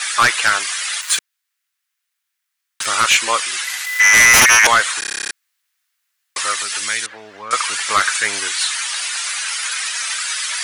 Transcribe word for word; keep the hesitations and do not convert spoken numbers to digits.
I can. Perhaps might be wife of her, but the maid of all work with black fingers.